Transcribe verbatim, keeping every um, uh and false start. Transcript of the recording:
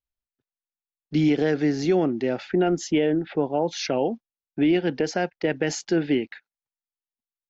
Die Revision der Finanziellen Vorausschau wäre deshalb der beste Weg.